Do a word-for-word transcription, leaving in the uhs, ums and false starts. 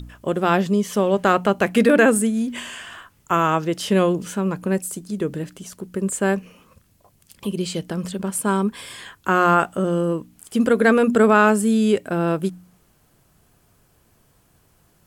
odvážný solo táta taky dorazí a většinou se nakonec cítí dobře v té skupince, i když je tam třeba sám. A uh, tím programem provází uh,